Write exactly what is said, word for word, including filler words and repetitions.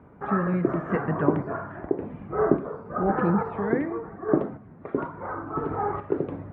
Julius has set the dogs walking through.